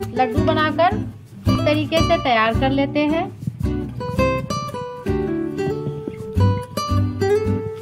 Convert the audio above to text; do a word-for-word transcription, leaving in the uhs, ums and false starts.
लड्डू बनाकर इस तरीके से तैयार कर लेते हैं।